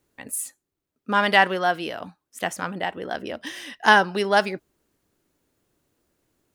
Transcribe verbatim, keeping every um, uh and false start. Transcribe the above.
parents. Mom and dad, we love you. Steph's mom and dad, we love you. Um, we love your